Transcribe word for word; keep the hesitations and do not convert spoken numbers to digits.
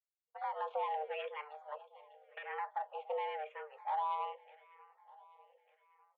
No, no sé, a lo mejor es la misma. Pero no, porque es que no era de zombies, era